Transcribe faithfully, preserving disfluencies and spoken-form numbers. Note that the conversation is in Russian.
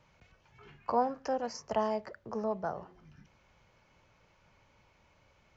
counter strike global